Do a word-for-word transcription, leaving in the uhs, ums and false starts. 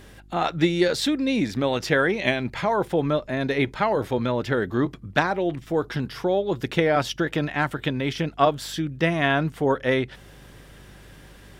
Uh, the uh, Sudanese military and powerful mil- and a powerful military group battled for control of the chaos-stricken African nation of Sudan for a